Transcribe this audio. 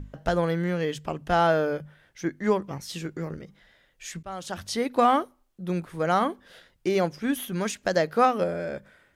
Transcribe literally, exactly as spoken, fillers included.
pas dans les murs et je parle pas, euh, je hurle, enfin si je hurle, mais je suis pas un charretier quoi, donc voilà. Et en plus, moi je suis pas d'accord, euh,